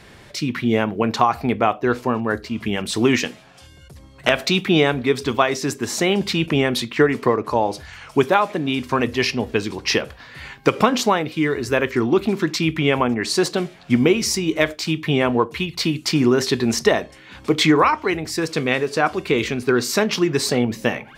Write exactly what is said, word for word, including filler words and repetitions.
T P M when talking about their firmware T P M solution. F T P M gives devices the same T P M security protocols without the need for an additional physical chip. The punchline here is that if you're looking for T P M on your system, you may see F T P M or P T T listed instead, but to your operating system and its applications, they're essentially the same thing.